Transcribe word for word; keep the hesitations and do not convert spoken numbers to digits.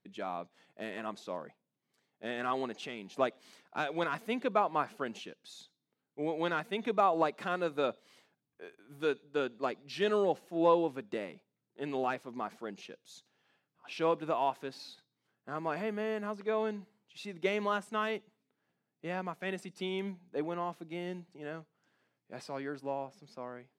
good job, and, and I'm sorry, and I want to change. Like, I, when I think about my friendships, when, when I think about, like, kind of the, the, the, like, general flow of a day in the life of my friendships, I show up to the office, and I'm like, hey, man, how's it going? Did you see the game last night? Yeah, my fantasy team, they went off again, you know. I saw yours lost, I'm sorry.